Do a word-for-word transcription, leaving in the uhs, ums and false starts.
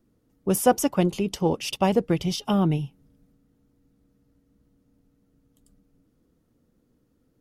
was subsequently torched by the British Army.